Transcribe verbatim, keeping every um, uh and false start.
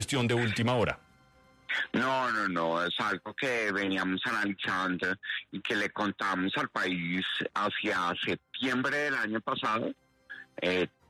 cuestión de última hora. No, no, no, es algo que veníamos analizando y que le contamos al país hacia septiembre del año pasado. Eh,